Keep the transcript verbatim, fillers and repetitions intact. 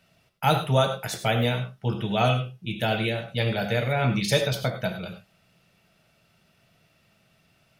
Ha actuat a Espanya, Portugal, Itàlia i Anglaterra amb disset espectacles.